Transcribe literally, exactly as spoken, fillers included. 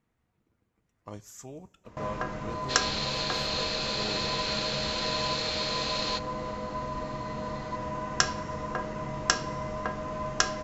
I thought about whether